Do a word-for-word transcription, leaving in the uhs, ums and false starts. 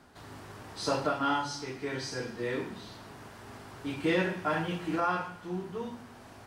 Satanás, que quer ser Deus e quer aniquilar tudo